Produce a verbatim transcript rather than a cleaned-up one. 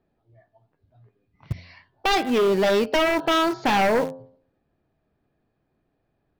不如你都幫手